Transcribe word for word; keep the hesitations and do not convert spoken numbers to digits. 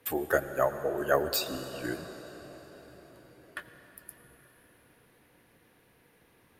附近有無幼稚園？